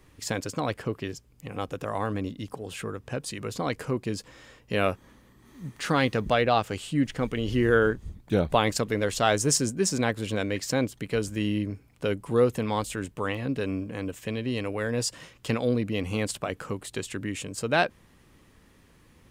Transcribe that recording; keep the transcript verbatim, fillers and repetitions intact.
sense. It's not like Coke is, you know, not that there are many equals short of Pepsi, but it's not like Coke is, you know, trying to bite off a huge company here, yeah. buying something their size. This is this is an acquisition that makes sense because the the growth in Monster's brand and, and affinity and awareness can only be enhanced by Coke's distribution. So that